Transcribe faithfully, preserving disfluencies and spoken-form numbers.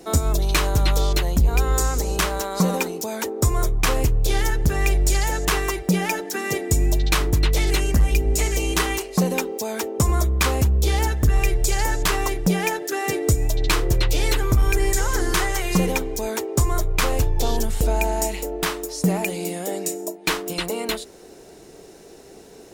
Yummy, yummy, yummy, yummy. Say the word on my way. Yeah, babe, yeah, babe, yeah, babe. Any night, any night. Say the word on my way. Yeah, babe, yeah, babe, yeah, babe. In the morning or late. Say the word on my way. Bonafide stallion. And in those